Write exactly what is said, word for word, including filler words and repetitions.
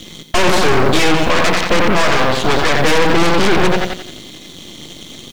Also, gear for expert models was available